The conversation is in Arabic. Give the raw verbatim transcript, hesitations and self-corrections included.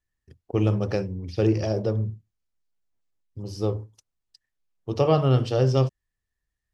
كل ما كان الفريق اقدم. بالظبط. وطبعا انا مش عايز